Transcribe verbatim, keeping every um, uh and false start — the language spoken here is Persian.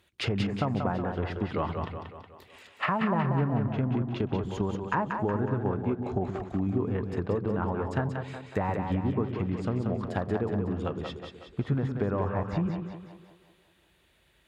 کلیسا مبلغش بود راه داد. هر لحظه ممکن بود که با سرعت وارد وادی کفرگویی و ارتداد و نهایتاً درگیری با کلیسای مقتدر اون روزا بشه. میتونست به راحتی